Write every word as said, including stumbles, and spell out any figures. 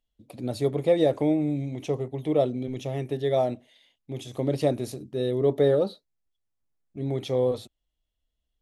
que nació porque había como un choque cultural, mucha gente llegaban, muchos comerciantes de europeos y muchos